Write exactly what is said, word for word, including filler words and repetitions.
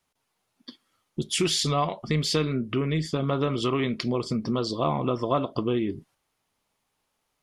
D tussna, timsal n ddunit ama d amezruy n tmurt n Tmazɣa ladɣa Leqbayel.